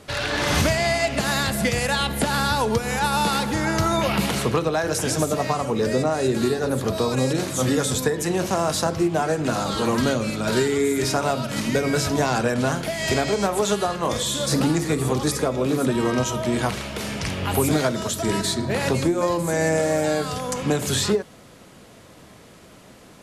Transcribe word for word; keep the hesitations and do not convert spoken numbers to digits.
Στο πρώτο live τα συναισθήματα ήταν πάρα πολύ έντονα, η εμπειρία ήταν πρωτόγνωρη. Όταν βγήκα στο stage ένιωθα σαν την αρένα των Ρωμαίων, δηλαδή σαν να μπαίνω μέσα σε μια αρένα και να πρέπει να βγω ζωντανός. Συγκινήθηκα και φορτίστηκα πολύ με το γεγονός ότι είχα πολύ μεγάλη υποστήριξη, το οποίο με, με ενθουσίασε.